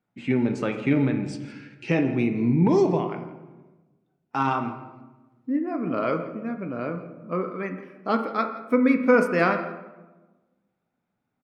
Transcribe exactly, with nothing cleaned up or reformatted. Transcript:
humans like humans, can we move on? Um, you never know. You never know. I mean, I've, I, for me personally, I